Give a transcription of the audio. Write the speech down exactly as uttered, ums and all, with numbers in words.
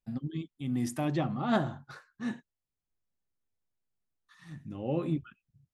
dándome en esta llamada. No,